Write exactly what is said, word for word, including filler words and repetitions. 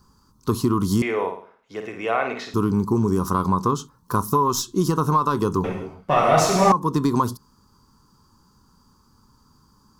το χειρουργείο για τη διάνοιξη του ειρηνικού μου διαφράγματος, καθώς είχε τα θεματάκια του. Παράσημα από την πυγμαχική.